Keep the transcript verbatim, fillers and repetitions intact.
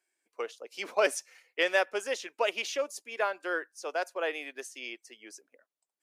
pushed like he was in that position. But he showed speed on dirt, so that's what I needed to see to use him here.